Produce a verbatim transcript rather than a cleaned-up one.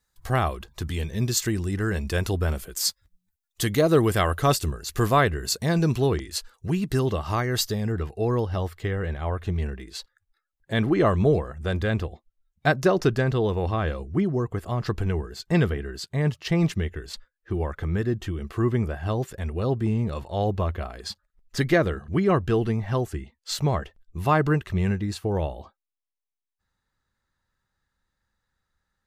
Proud to be an industry leader in dental benefits. Together with our customers, providers, and employees, we build a higher standard of oral health care in our communities. And we are more than dental. At Delta Dental of Ohio, we work with entrepreneurs, innovators, and changemakers who are committed to improving the health and well-being of all Buckeyes. Together, we are building healthy, smart, vibrant communities for all.